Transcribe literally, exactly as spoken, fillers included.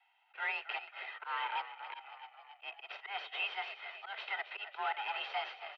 Greek, uh, and it's this. Jesus looks to the people and, and he says,